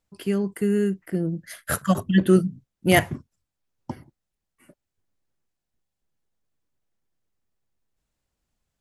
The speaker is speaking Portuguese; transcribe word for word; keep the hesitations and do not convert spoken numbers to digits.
aquele que, que recorre para tudo. Yeah.